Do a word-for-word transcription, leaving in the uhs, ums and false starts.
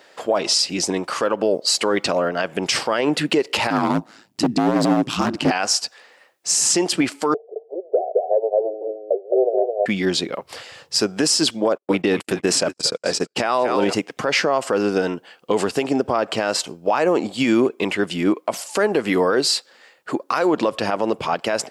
twice. He's an incredible storyteller, and I've been trying to get Cal to do his own podcast since we first two years ago. So this is what we did for this episode. I said, Cal, Cal, let me take the pressure off rather than overthinking the podcast. Why don't you interview a friend of yours who I would love to have on the podcast